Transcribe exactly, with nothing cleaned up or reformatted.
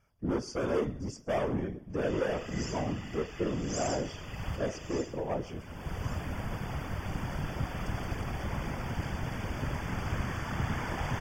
Le soleil disparut derrière son épais nuage resté orageux.